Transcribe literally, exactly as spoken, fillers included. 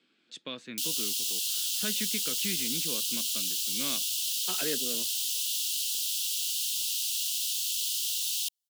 いちパーセント ということ。最終結果きゅうじゅうにひょう集まったんですが、あ、ありがとうございます。